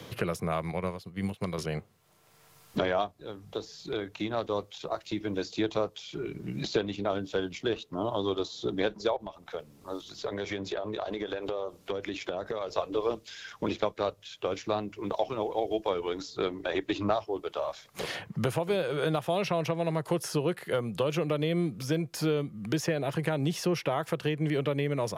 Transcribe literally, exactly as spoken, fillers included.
gelassen haben, oder was? Wie muss man das sehen? Naja, dass China dort aktiv investiert hat, ist ja nicht in allen Fällen schlecht. Ne? Also das, wir hätten sie auch machen können. Also es engagieren sich einige Länder deutlich stärker als andere. Und ich glaube, da hat Deutschland und auch in Europa übrigens erheblichen Nachholbedarf. Bevor wir nach vorne schauen, schauen wir noch mal kurz zurück. Deutsche Unternehmen sind bisher in Afrika nicht so stark vertreten wie Unternehmen aus